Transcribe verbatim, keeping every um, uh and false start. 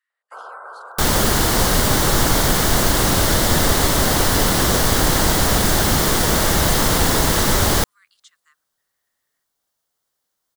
over each of them.